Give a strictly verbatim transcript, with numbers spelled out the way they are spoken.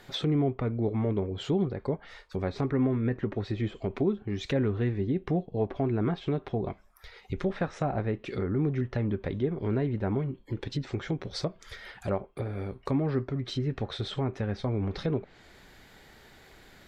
absolument pas gourmand en ressources, d'accord? On va simplement mettre le processus en pause jusqu'à le réveiller pour reprendre la main sur notre programme. Et pour faire ça avec euh, le module time de Pygame, on a évidemment une, une petite fonction pour ça. Alors, euh, comment je peux l'utiliser pour que ce soit intéressant à vous montrer? Donc,